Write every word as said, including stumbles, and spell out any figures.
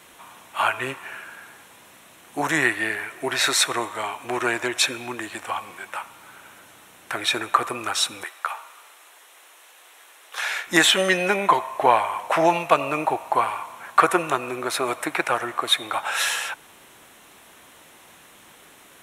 아니, 우리에게 우리 스스로가 물어야 될 질문이기도 합니다. 당신은 거듭났습니까? 예수 믿는 것과 구원받는 것과 거듭났는 것은 어떻게 다를 것인가?